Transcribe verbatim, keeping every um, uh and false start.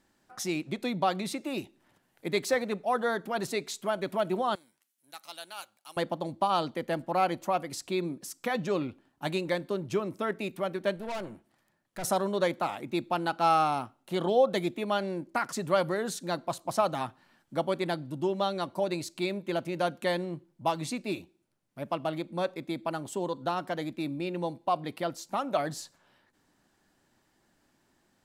dito'y Baguio City. Iti Executive Order twenty-six twenty twenty-one, nakalanad ang may patungpal ti Temporary Traffic Scheme Schedule aging ganton June thirtieth twenty twenty-one. Kasarunod ay ta, iti panakakiro dagiti man taxi drivers ngagpaspasada gapo iti nagdudumang nga coding scheme ti Latinidad ken Baguio City. May palpalgipmet iti panangsurot da kadagiti minimum public health standards